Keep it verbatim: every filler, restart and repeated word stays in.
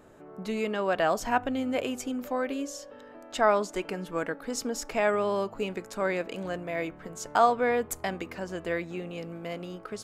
Do you know what else happened in the eighteen forties? Charles Dickens wrote A Christmas Carol, Queen Victoria of England married Prince Albert, and because of their union many Christmas